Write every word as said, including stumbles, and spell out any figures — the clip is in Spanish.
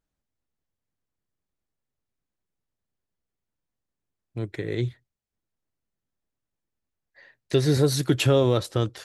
Ok. Entonces has escuchado bastante.